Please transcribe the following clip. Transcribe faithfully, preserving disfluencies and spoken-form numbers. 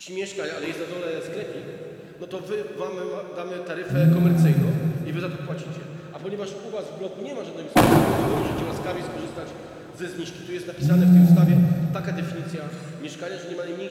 mieszkań, ale jest na dole sklepik, no to wy wam damy taryfę komercyjną i wy za to płacicie. A ponieważ u was w bloku nie ma żadnego sklepu, to możecie łaskawie skorzystać ze zniżki. Tu jest napisane w tej ustawie taka definicja mieszkania, że nie ma najmniejszej